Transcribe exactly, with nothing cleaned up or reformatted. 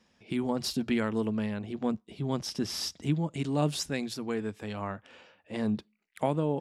He wants to be our little man. He want he wants to s- he want he loves things the way that they are. And although